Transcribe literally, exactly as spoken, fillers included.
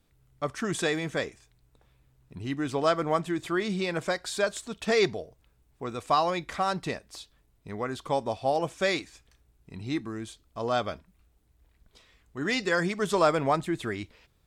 of true saving faith. In Hebrews eleven, one through three, he in effect sets the table for the following contents in what is called the Hall of Faith in Hebrews eleven. We read there, Hebrews eleven, one through three,